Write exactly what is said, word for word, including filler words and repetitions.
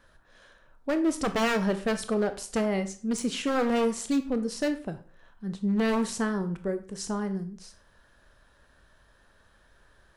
When Mister Bell had first gone upstairs, Missus Shaw lay asleep on the sofa, and no sound broke the silence.